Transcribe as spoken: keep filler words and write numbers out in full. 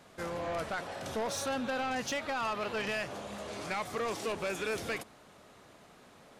Jo, tak to jsem teda nečekal, protože naprosto bez respektu.